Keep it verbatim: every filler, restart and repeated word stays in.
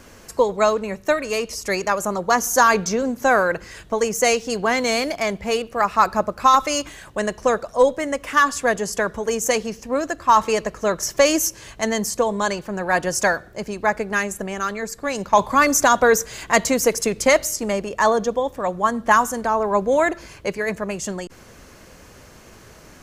School Road near thirty-eighth Street. That was on the west side, June third. Police say he went in and paid for a hot cup of coffee. When the clerk opened the cash register, police say he threw the coffee at the clerk's face and then stole money from the register. If you recognize the man on your screen, call Crime Stoppers at two six two TIPS. You may be eligible for a one thousand dollar reward if your information leads.